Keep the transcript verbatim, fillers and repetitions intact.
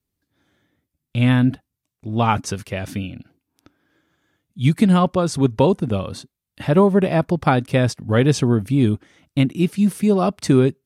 and lots of caffeine. You can help us with both of those. Head over to Apple Podcast, write us a review, and if you feel up to it,